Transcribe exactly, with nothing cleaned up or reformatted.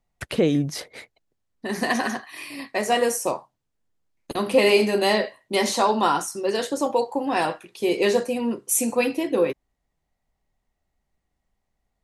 Cade. Mas olha só, não querendo, né, me achar o máximo, mas eu acho que eu sou um pouco como ela, porque eu já tenho cinquenta e dois.